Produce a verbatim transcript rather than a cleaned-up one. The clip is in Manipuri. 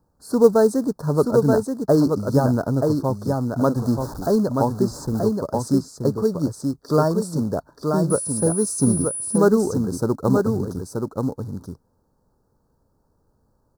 ꯁꯨꯄꯔꯚꯥꯏꯖꯔꯒꯤ ꯊꯕꯛ ꯑꯗꯨꯅ ꯑꯩ ꯌꯥꯝꯅ ꯑꯉꯛꯄ ꯐꯥꯎꯈꯤ ꯃꯗꯨꯗꯤ ꯑꯩꯅ ꯑꯣꯐꯤꯁ ꯁꯦꯡꯗꯣꯛꯄ ꯑꯁꯤ ꯑꯩꯈꯣꯏꯒꯤ ꯀ꯭ꯂꯥꯏꯟꯠꯁꯤꯡꯗ ꯄꯤꯕ ꯁꯔꯚꯤꯁꯁꯤꯡꯒꯤ ꯃꯔꯨꯑꯣꯏꯕ ꯁꯔꯨꯛ ꯑꯃ ꯑꯣꯏꯍꯟꯈꯤ꯫